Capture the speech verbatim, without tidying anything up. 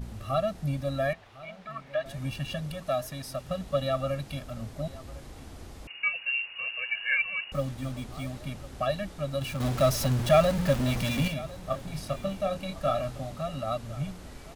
Bharat Netherlands Indo Dutch विशेषज्ञता से सफल पर्यावरण के अनुकूल प्रौद्योगिकियों के पायलट प्रदर्शनों का संचालन करने के लिए अपनी सफलता के कारकों का लाभ भी